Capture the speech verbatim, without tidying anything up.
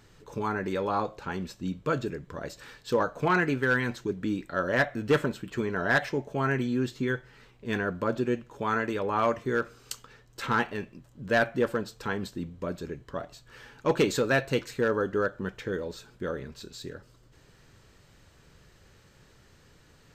quantity allowed times the budgeted price. So our quantity variance would be our act, the difference between our actual quantity used here and our budgeted quantity allowed here. Time, and that difference times the budgeted price. Okay, so that takes care of our direct materials variances here.